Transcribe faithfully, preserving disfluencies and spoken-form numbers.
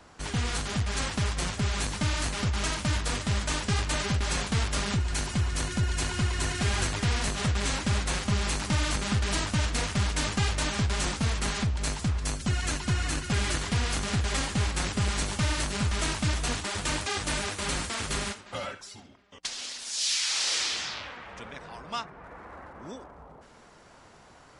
准备好了吗？五、